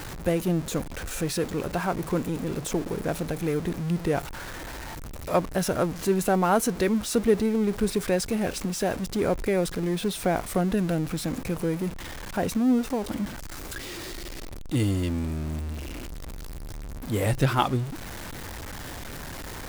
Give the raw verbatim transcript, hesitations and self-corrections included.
back-end tungt, for eksempel, og der har vi kun en eller to, i hvert fald der kan lave det lige der. Og, altså, og det, hvis der er meget til dem, så bliver de lige pludselig flaskehalsen, især hvis de opgaver skal løses, før frontenderen for eksempel kan rykke. Har I sådan nogle udfordringer? Øhm, ja, det har vi.